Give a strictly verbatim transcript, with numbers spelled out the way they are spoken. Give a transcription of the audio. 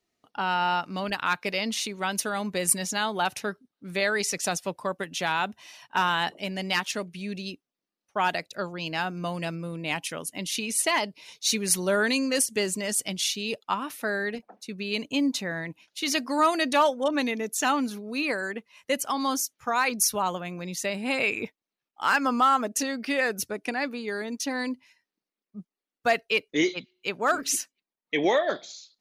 uh, Mona Akadin. She runs her own business now, left her very successful corporate job uh, in the natural beauty product arena, Mona Moon Naturals. And she said she was learning this business and she offered to be an intern. She's a grown adult woman, and it sounds weird. It's almost pride swallowing when you say, hey, I'm a mom of two kids, but can I be your intern? But it it, it, it works. It works.